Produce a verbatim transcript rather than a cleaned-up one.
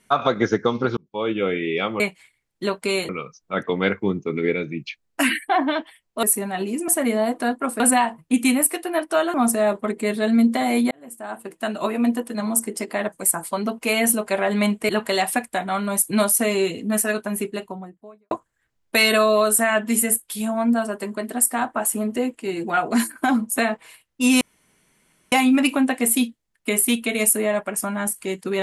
Ah, para que se compre su pollo y vámonos Eh, Lo que a comer juntos, le hubieras dicho. profesionalismo, seriedad de todo el profe. O sea, y tienes que tener todas las, o sea, porque realmente a ella le está afectando. Obviamente tenemos que checar pues a fondo qué es lo que realmente, lo que le afecta, ¿no? No es, no sé, no es algo tan simple como el pollo. Pero, o sea, dices, ¿qué onda? O sea, te encuentras cada paciente que, wow, o sea, y ahí me di cuenta que sí, que sí quería estudiar a personas que tuvieran